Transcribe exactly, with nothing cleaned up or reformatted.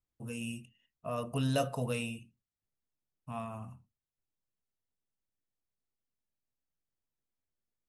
हो गई, अ, गुल्लक हो गई। हाँ